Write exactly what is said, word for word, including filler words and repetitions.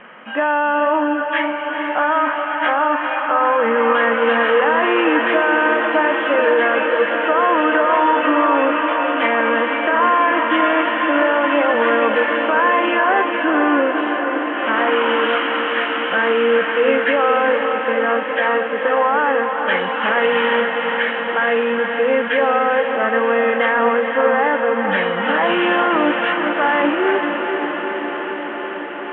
Go, oh, oh, oh, when the lights are flashing like a photo booth, and the stars exploding will be fireproof. My youth, my youth is yours, if it all starts with the water. My youth, my youth is yours, run away now and forever. My youth, my youth.